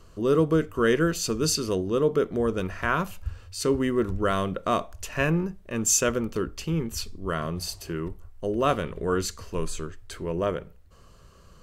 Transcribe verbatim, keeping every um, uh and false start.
a little bit greater, so this is a little bit more than half, so we would round up. ten and seven thirteenths rounds to eleven, or is closer to eleven.